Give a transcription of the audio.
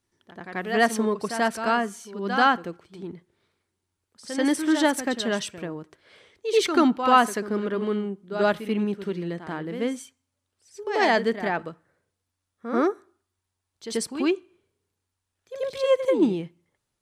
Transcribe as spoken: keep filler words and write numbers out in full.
Dacă ar vrea să mă cosească azi odată cu tine, să ne slujească același preot. Nici că îmi pasă că îmi rămân doar firmiturile tale, vezi? Sunt băiat de treabă. Hă? Ce spui? Din prietenie.